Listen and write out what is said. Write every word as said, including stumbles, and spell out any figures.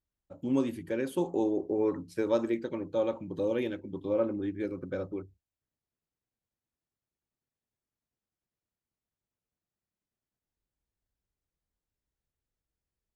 tú modificar eso o, o se va directo conectado a la computadora y en la computadora le modificas la temperatura?